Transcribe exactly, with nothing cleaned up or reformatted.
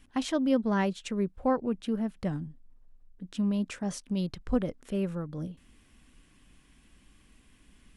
I shall be obliged to report what you have done, but you may trust me to put it favorably.